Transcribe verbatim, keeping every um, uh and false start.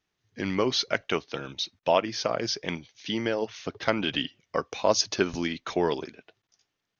In most ectotherms, body size and female fecundity are positively correlated.